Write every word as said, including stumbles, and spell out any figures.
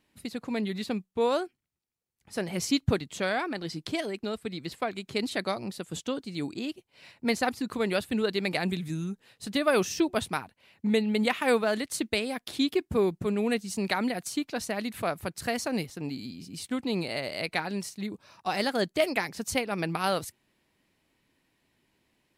For så kunne man jo ligesom både sådan have sit på det tørre. Man risikerede ikke noget, fordi hvis folk ikke kendte jargonen, så forstod de det jo ikke. Men samtidig kunne man jo også finde ud af det, man gerne ville vide. Så det var jo super smart. Men, men jeg har jo været lidt tilbage og kigge på, på nogle af de sådan gamle artikler, særligt fra, fra tresserne, sådan i, i slutningen af, af Garlands liv. Og allerede dengang, så taler man meget om